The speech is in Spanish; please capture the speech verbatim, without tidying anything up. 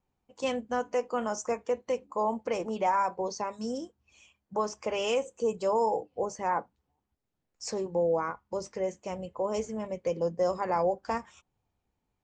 Quien no te conozca que te compre. Mira, vos a mí, vos crees que yo, o sea, soy boba. Vos crees que a mí coges y me metes los dedos a la boca.